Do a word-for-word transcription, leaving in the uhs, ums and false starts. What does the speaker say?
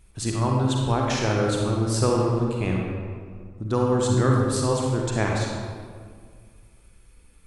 As the ominous black shadows finally settled into the camp, the Delawares nerved themselves for their task.